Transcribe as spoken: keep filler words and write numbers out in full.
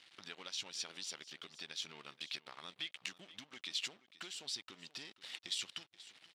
des relations et services avec les comités nationaux olympiques et paralympiques. Du coup, double question, que sont ces comités et surtout,